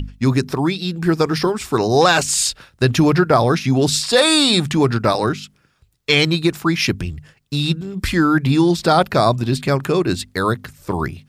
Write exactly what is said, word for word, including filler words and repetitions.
You'll get three Eden Pure Thunderstorms for less than two hundred dollars. You will save two hundred dollars, and you get free shipping. Eden Pure Deals dot com. The discount code is Eric three.